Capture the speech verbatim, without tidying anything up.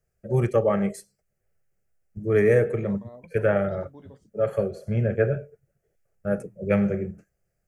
بوري طبعا يكسب. بوري ده كل اه ما ما تبقى بصراحه كده بحب بوري بس. فراخ وسمينه كده هتبقى جامده جدا.